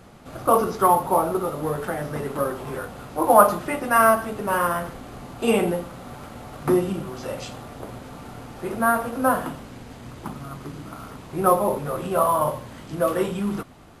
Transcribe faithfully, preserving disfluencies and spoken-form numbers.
Let's go to the Strong's Concordance and look at the word translated version here. We're going to fifty-nine fifty-nine in the Hebrew section. fifty-nine fifty-nine. You know, folks, you know, he, um, you know, they use the